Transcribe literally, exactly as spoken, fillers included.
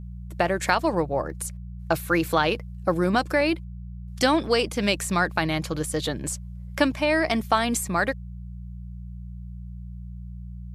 better travel rewards, a free flight, a room upgrade? Don't wait to make smart financial decisions. Compare and find smarter